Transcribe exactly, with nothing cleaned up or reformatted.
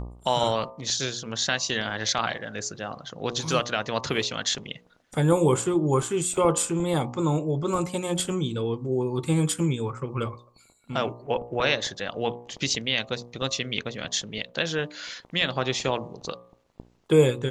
哦，你是什么山西人还是上海人？类似这样的是吧？我就知道这两个地方特别喜欢吃面。反正我是我是需要吃面，不能我不能天天吃米的，我我我天天吃米我受不了。哎，嗯，我我也是这样，我比起面更更起米更喜欢吃面，但是面的话就需要炉子。对对。